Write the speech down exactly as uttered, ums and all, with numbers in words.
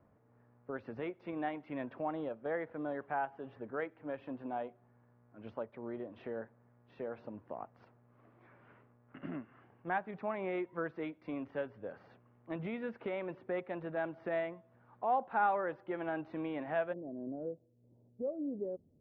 Verses eighteen, nineteen, and twenty, a very familiar passage, the Great Commission tonight. I'd just like to read it and share, share some thoughts. Matthew twenty-eight, verse eighteen says this, "And Jesus came and spake unto them, saying, All power is given unto me in heaven and on earth. Go ye therefore